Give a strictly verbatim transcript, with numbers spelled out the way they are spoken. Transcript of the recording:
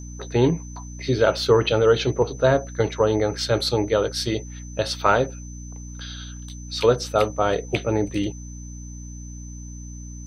theme. This is our third generation prototype controlling a Samsung Galaxy S five. So let's start by opening the